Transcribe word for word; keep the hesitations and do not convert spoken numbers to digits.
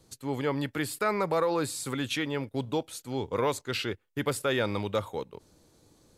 в нем непрестанно боролось с влечением к удобству, роскоши и постоянному доходу.